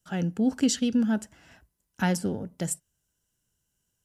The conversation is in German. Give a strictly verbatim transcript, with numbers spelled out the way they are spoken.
ein Buch geschrieben hat. Also das